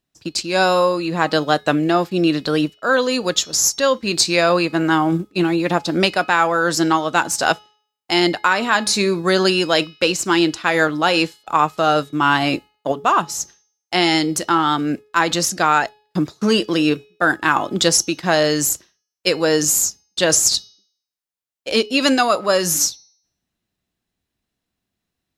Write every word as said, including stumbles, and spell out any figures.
P T O. You had to let them know if you needed to leave early, which was still P T O, even though, you know, you'd have to make up hours and all of that stuff. And I had to really like base my entire life off of my old boss. And um, I just got completely burnt out just because it was just, it, even though it was